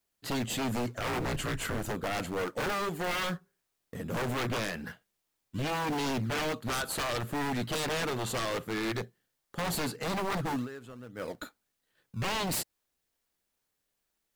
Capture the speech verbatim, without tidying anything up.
teach you the elementary truth of God's word over and over again. You need milk, not solid food. You can't handle the solid food. Paul says anyone who lives on the milk, being